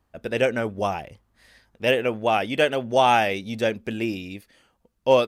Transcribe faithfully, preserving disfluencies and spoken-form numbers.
but they don't know why. They don't know why. You don't know why you don't believe, or